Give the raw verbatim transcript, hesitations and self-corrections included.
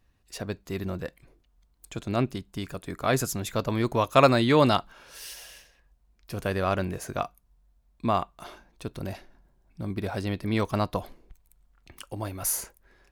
喋っているので、ちょっと何て言っていいかというか、挨拶の仕方もよくわからないような状態ではあるんですが、まあちょっとねのんびり始めてみようかなと思います。